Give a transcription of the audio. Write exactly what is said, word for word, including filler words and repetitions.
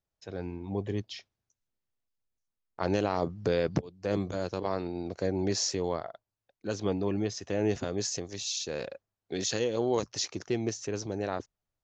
مثلا مودريتش. هنلعب بقدام بقى طبعا مكان ميسي، هو لازم نقول ميسي تاني، فميسي مفيش، مش هي هو التشكيلتين ميسي لازم نلعب.